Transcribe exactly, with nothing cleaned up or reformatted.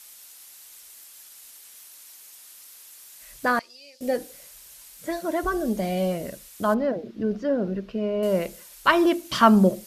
나, 근데 생각을 해봤는데 나는 요즘 이렇게 빨리 밥 먹고